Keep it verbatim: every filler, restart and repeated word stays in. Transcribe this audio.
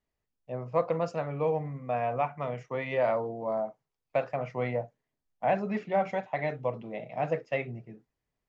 يعني بفكر مثلا اعمل لهم آه، لحمه مشويه او آه، فرخه مشويه. عايز اضيف ليها شويه حاجات برضو، يعني عايزك تساعدني كده.